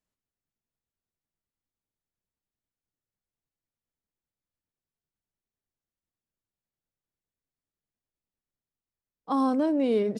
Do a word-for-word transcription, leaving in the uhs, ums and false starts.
哦，那你